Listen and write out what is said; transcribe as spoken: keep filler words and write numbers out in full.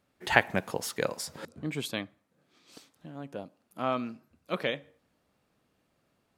technical skills. Interesting. Yeah, I like that. Um, okay.